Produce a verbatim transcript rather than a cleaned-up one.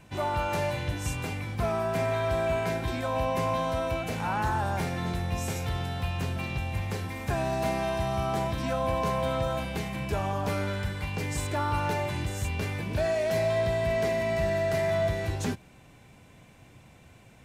Rise, burn your eyes, fill your dark skies, and make